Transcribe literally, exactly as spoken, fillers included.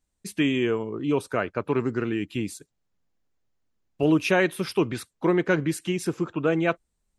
и и Sky, которые выиграли кейсы. Получается, что без, кроме как без кейсов их туда не